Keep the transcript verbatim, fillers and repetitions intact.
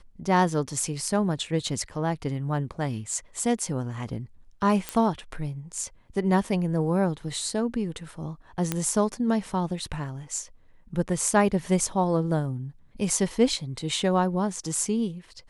dazzled to see so much riches collected in one place, said to Aladdin, "I thought, Prince, that nothing in the world was so beautiful as the Sultan my father's palace, but the sight of this hall alone is sufficient to show I was deceived.